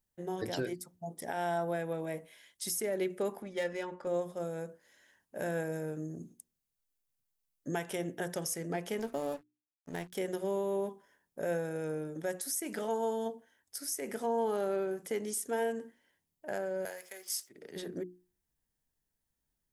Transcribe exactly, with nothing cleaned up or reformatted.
tellement Et regardé tu- tourmenter. Ah ouais, ouais, ouais. Tu sais, à l'époque où il y avait encore euh, euh, McEn... Attends, c'est McEnroe, McEnroe, euh, bah, tous ces grands, tous ces grands euh, tennisman. Euh, je-